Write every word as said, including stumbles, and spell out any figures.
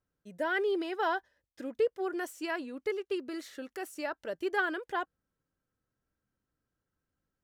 इदानीमेव त्रुटिपूर्णस्य utility bill शुल्कस्य प्रतिदानं प्राप्तवान्।